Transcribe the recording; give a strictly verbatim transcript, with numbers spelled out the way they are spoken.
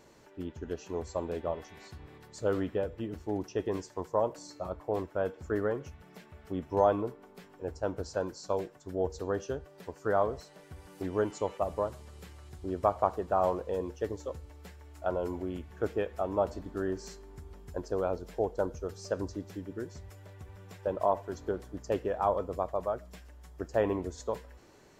the traditional Sunday garnishes. So we get beautiful chickens from France that are corn-fed free range. We brine them in a ten percent salt to water ratio for three hours. We rinse off that brine. We evac it down in chicken stock, and then we cook it at ninety degrees until it has a core temperature of seventy-two degrees. Then after it's cooked, we take it out of the vapa bag, retaining the stock.